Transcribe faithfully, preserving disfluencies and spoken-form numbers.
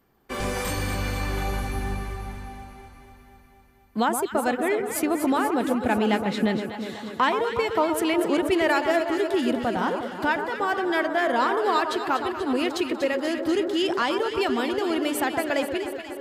வாசிப்பவர்கள் சிவகுமார் மற்றும் பிரமிளா கிருஷ்ணன். ஐரோப்பிய கவுன்சிலின் உறுப்பினராக துருக்கி இருப்பதால் கடந்த மாதம் நடந்த ராணுவ ஆட்சி கவிழ்ப்பு முயற்சிக்கு பிறகு துருக்கி ஐரோப்பிய மனித உரிமை சட்டங்களை